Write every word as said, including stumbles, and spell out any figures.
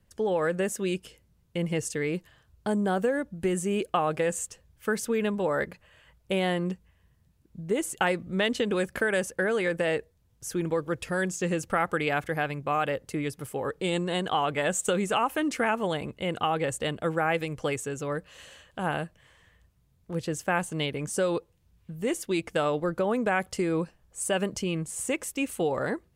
Explore this week in history, another busy August for Swedenborg. And this, I mentioned with Curtis earlier that Swedenborg returns to his property after having bought it two years before in an August. So he's often traveling in August and arriving places, or uh, which is fascinating. So this week, though, we're going back to seventeen sixty-four,